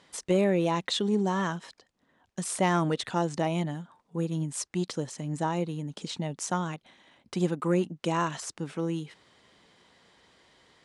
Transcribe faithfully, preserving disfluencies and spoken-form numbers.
Sperry actually laughed, a sound which caused Diana, waiting in speechless anxiety in the kitchen outside, to give a great gasp of relief.